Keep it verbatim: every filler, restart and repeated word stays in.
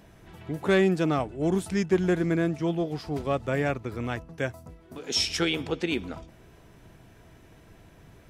Украин жана орус лидерлери менен жолугушууга даярдыгын айтты. Что им потребно?